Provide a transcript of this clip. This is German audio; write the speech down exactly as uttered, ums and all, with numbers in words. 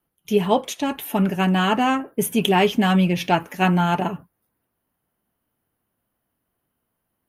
Die Hauptstadt von Granada ist die gleichnamige Stadt Granada.